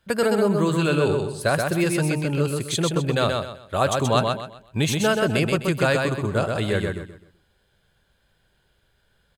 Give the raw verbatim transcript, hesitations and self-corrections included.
నాటకరంగం రోజులలో శాస్త్రీయ సంగీతంలో శిక్షణ పొందిన రాజ్ కుమార్ నిష్ణాత నేపథ్య గాయకుడు కూడా అయ్యాడు.